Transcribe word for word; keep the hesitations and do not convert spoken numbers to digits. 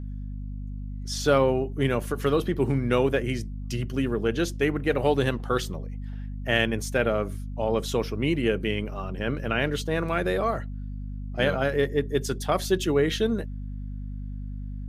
So, you know, for, for those people who know that he's deeply religious, they would get a hold of him personally. And instead of all of social media being on him, and I understand why they are. Yeah. I, I it, it's a tough situation.